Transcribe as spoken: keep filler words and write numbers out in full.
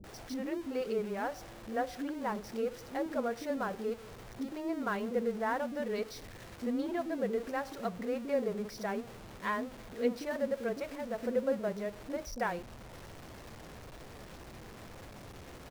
student play areas, lush green landscapes and commercial market, keeping in mind the desire of the rich, the need of the middle class to upgrade their living style, and to ensure that the project has affordable budget with style.